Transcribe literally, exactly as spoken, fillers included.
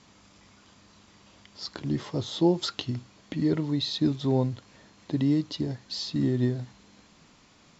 склифосовский первый сезон третья серия